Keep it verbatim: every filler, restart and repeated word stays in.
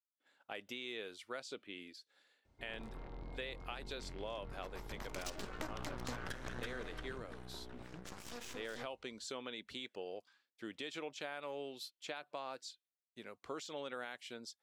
ideas, recipes, and they. I just love how they think about their content. They are the heroes. They are helping so many people through digital channels, chatbots, you know, personal interactions.